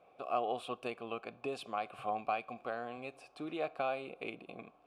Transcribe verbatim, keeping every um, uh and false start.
I'll also take a look at this microphone by comparing it to the Akai A D